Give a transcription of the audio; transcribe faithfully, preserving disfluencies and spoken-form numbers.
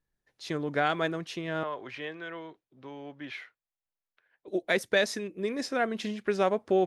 Tinha lugar, mas não tinha o gênero do bicho. O a espécie nem necessariamente a gente precisava pôr,